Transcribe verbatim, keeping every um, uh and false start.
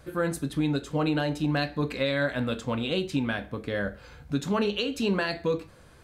Difference between the twenty nineteen MacBook Air and the twenty eighteen MacBook Air. The twenty eighteen MacBook